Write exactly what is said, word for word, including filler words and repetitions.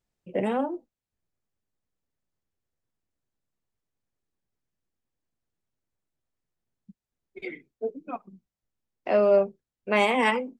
tụi nó. Ừ mà hả,